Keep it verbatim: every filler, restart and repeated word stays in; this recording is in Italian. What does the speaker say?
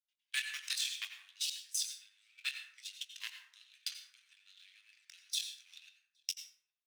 Per partecipare alle selezioni europee, il Giappone è membro della Lega dell'Italia Centrale.